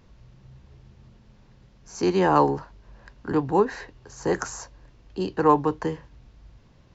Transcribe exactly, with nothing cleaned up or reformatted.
сериал любовь секс и роботы